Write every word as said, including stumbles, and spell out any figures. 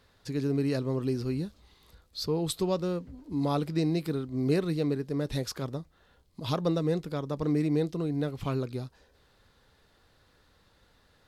ਸੀਗਾ ਜਦੋਂ ਮੇਰੀ ਐਲਬਮ ਰਿਲੀਜ਼ ਹੋਈ ਆ। ਸੋ ਉਸ ਤੋਂ ਬਾਅਦ ਮਾਲਕ ਦੀ ਇੰਨੀ ਕੁ ਮਿਹਰ ਰਹੀ ਆ ਮੇਰੇ 'ਤੇ, ਮੈਂ ਥੈਂਕਸ ਕਰਦਾ। ਹਰ ਬੰਦਾ ਮਿਹਨਤ ਕਰਦਾ, ਪਰ ਮੇਰੀ ਮਿਹਨਤ ਨੂੰ ਇੰਨਾ ਕੁ ਫਲ ਲੱਗਿਆ।